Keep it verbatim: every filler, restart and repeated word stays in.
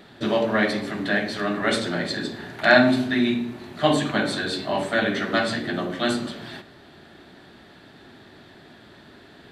of operating from decks are underestimated, and the consequences are fairly dramatic and unpleasant.